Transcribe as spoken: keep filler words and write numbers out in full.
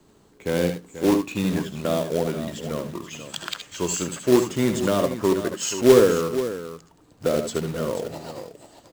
Okay, fourteen is not one of these numbers. So since fourteen is not a perfect square, that's a no.